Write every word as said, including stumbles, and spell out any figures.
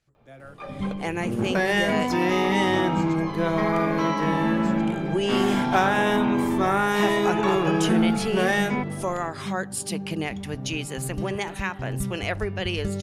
Better. And I think that in the garden, we I'm have an opportunity for our hearts to connect with Jesus. And when that happens, when everybody is